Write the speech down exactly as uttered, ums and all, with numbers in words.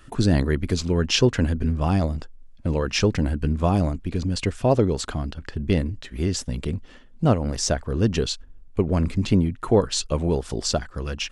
was angry because Lord Chiltern had been violent, and Lord Chiltern had been violent because Mister Fothergill's conduct had been, to his thinking, not only sacrilegious, but one continued course of wilful sacrilege.